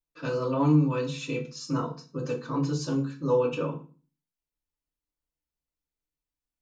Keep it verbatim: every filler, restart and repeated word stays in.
It has a long wedge-shaped snout with a countersunk lower jaw.